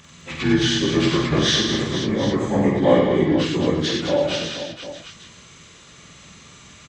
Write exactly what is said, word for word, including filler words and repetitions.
This was a purpose of the underfunded liabilities for legacy costs.